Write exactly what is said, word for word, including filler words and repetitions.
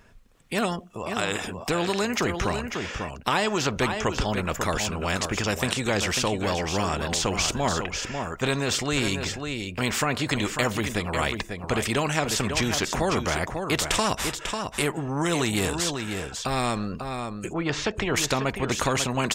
You know, you know uh, they're a little injury prone. Injury prone. I was a big I proponent a big of Carson Wentz because I think you guys are so well run and so smart, so smart that in this league, in this league I mean, Frank, you can do Frank, everything, can do right, everything right. But if you don't have some juice at quarterback, it's tough. It's tough. It really is. It really is. Um, um, were you sick to your stomach with the Carson Wentz